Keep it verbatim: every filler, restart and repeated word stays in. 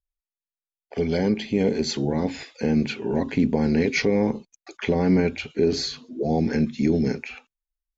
The land here is rough and rocky by nature; the climate is warm and humid.